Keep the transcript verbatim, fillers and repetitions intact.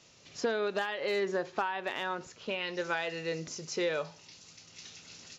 So that is a five ounce can divided into two.